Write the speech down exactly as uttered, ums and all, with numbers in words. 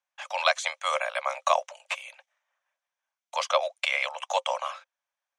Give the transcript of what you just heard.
kun läksin pyöräilemään kaupunkiin. Koska ukki ei ollut kotona,